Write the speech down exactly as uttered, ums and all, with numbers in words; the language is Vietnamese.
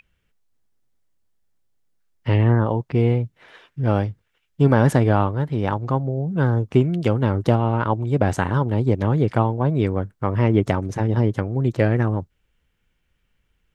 À, ok. Rồi. Nhưng mà ở Sài Gòn á thì ông có muốn ờ, kiếm chỗ nào cho ông với bà xã không? Nãy giờ nói về con quá nhiều rồi. Còn hai vợ chồng sao? Hai vợ chồng muốn đi chơi ở đâu không?